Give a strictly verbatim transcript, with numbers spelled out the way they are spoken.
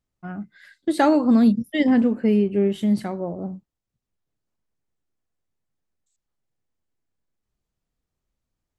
啊，就小狗可能一岁它就可以就是生小狗了。